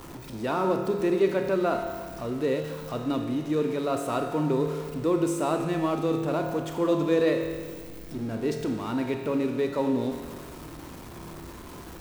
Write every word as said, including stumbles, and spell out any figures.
ಯಾವತ್ತೂ ತೆರಿಗೆ ಕಟ್ಟಲ್ಲ. ಅಲ್ಲದೆ ಅದನ್ನ ಬೀದಿಯವ್ರಿಗೆಲ್ಲ ಸಾರ್ಕೊಂಡು ದೊಡ್ಡ ಸಾಧನೆ ಮಾಡಿದವ್ರ ಥರ ಕೊಚ್ಕೊಡೋದು ಬೇರೆ. ಇನ್ನದೆಷ್ಟು ಮಾನಗೆಟ್ಟವನಿರ್ಬೇಕು ಅವನು.